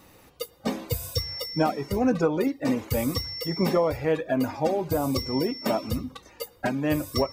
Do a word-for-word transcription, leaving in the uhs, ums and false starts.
Now, if you want to delete anything, you can go ahead and hold down the delete button, and then what